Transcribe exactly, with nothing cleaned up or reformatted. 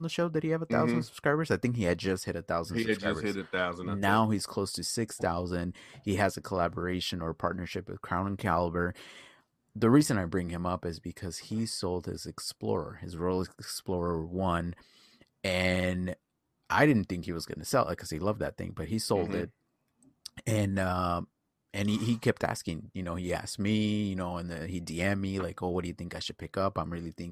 the show? Did he have a thousand mm-hmm. subscribers? I think he had just hit a thousand he subscribers. He had just hit a thousand. Now he's close to six thousand. He has a collaboration or partnership with Crown and Caliber. The reason I bring him up is because he sold his Explorer, his Rolex Explorer one, and I didn't think he was going to sell it because he loved that thing, but he sold mm-hmm. it. And, um, and he, he kept asking, you know, he asked me, you know, and the, he D M'd me like, oh, what do you think I should pick up? I'm really thinking